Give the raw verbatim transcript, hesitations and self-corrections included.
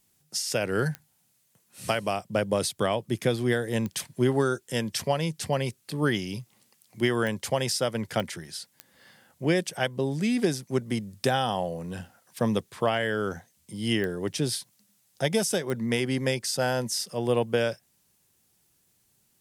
setter by by Buzzsprout because we are in we were in twenty twenty-three. We were in twenty-seven countries, which I believe is would be down from the prior year, which is, I guess that would maybe make sense a little bit.